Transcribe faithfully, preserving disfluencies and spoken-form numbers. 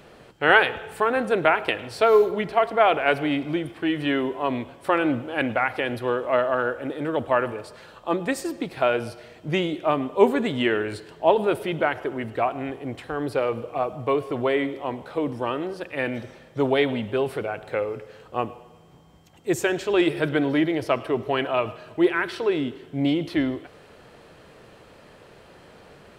All right, front ends and back ends. So we talked about, as we leave preview, um, front end and back ends were, are, are an integral part of this. Um, this is because the, um, over the years, all of the feedback that we've gotten in terms of uh, both the way um, code runs and the way we bill for that code um, essentially has been leading us up to a point of we actually need to